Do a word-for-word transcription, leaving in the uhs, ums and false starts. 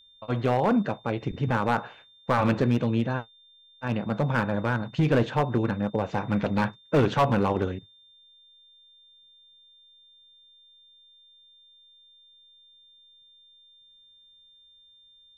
เราย้อนกลับไปถึงที่มาว่ากว่ามันจะมีตรงนี้ได้ได้เนี่ยมันต้องผ่านอะไรบ้างพี่ก็เลยชอบดูหนังแนวประวัติศาสตร์เหมือนกันนะเออชอบเหมือนเราเลย